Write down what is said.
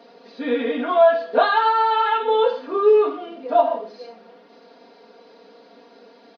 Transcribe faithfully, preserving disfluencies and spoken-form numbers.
Si no estamos juntos,